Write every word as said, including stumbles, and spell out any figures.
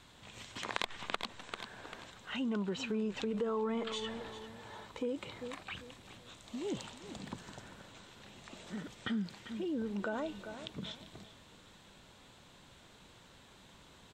Hi, number three, Three Bell Ranch pig. Hey. Hey, little guy.